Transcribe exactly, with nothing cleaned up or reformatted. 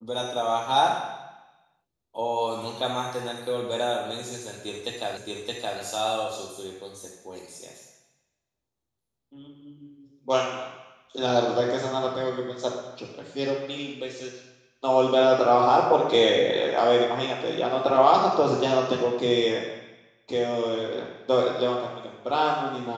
volver a trabajar o nunca más tener que volver a dormir sin sentirte, sentirte cansado o sufrir consecuencias? Bueno, la verdad que eso no lo tengo que pensar mucho. Prefiero mil veces no volver a trabajar porque, a ver, imagínate, ya no trabajo, entonces ya no tengo que, que uh, levantarme temprano ni nada